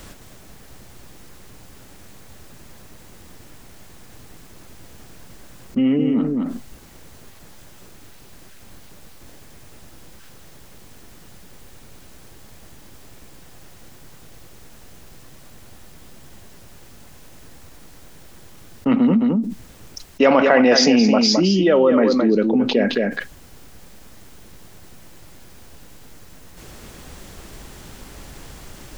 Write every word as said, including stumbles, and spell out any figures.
Hum. Uhum. E é uma e carne é uma assim, assim macia, macia ou é mais, ou é mais dura? dura? Como que é? Que é?